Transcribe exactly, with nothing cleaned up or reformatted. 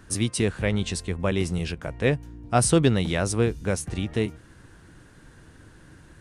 развития хронических болезней ЖКТ, особенно язвы, гастрита